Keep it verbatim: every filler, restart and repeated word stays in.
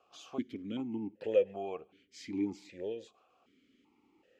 se foi tornando um clamor silencioso.